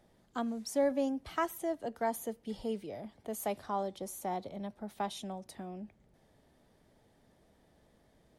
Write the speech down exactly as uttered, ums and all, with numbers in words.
I'm observing passive-aggressive behavior, the psychologist said in a professional tone.